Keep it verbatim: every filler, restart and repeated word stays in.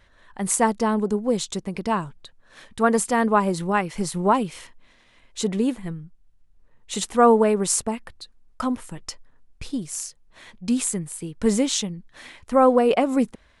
and sat down with a wish to think it out, to understand why his wife, his wife, should leave him, should throw away respect, comfort, peace, decency, position, throw away everything.